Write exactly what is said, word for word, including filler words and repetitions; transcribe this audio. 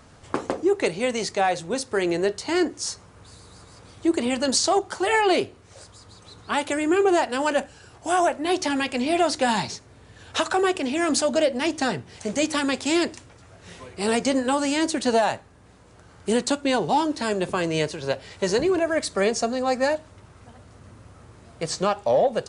You could hear these guys whispering in the tents. You could hear them so clearly. I can remember that, and I wonder, wow, at nighttime I can hear those guys. How come I can hear them so good at nighttime? In daytime I can't. And I didn't know the answer to that. And it took me a long time to find the answer to that. Has anyone ever experienced something like that? It's not all the